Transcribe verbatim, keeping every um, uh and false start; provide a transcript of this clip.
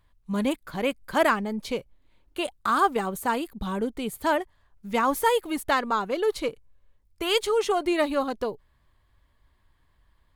મને ખરેખર આનંદ છે કે આ વ્યાવસાયિક ભાડુતી સ્થળ વ્યાવસાયિક વિસ્તારમાં આવેલું છે, તે જ હું શોધી રહ્યો હતો.